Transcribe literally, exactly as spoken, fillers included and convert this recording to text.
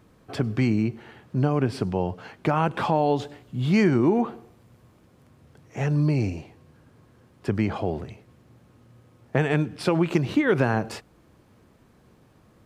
to be noticeable. God calls you and me to be holy. And, and so we can hear that